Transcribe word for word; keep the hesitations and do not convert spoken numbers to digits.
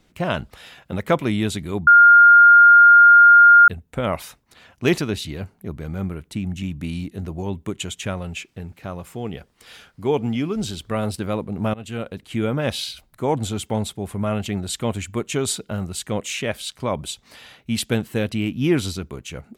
can. And a couple of years ago, in Perth. Later this year, he'll be a member of Team G B in the World Butchers Challenge in California. Gordon Newlands is Brands Development Manager at Q M S. Gordon's responsible for managing the Scottish Butchers and the Scotch Chefs clubs. He spent thirty-eight years as a butcher